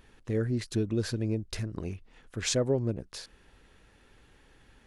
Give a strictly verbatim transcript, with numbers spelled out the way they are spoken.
There he stood listening intently for several minutes.